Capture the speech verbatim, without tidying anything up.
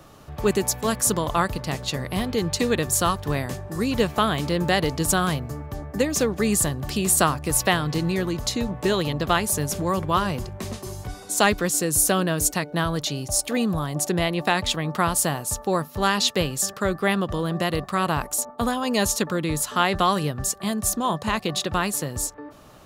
With its flexible architecture and intuitive software, redefined embedded design. There's a reason P S O C is found in nearly two billion devices worldwide. Cypress's Sonos technology streamlines the manufacturing process for flash-based programmable embedded products, allowing us to produce high volumes and small package devices.